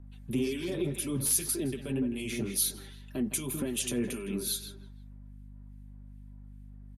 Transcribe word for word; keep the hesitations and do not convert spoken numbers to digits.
The area includes six independent nations and two French territories.